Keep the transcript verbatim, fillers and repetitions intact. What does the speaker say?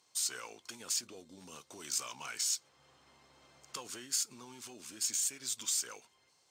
céu tenha sido alguma coisa a mais. Talvez não envolvesse seres do céu,